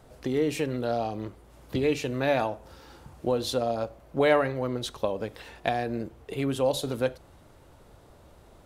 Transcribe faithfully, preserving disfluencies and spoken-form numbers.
the Asian, um, the Asian male was uh, wearing women's clothing, and he was also the victim.